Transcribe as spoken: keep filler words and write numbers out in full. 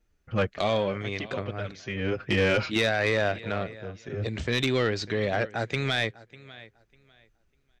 Like, oh, I mean, keep up with M C U. Yeah. Yeah, yeah. No, Infinity War is great. I, I think my,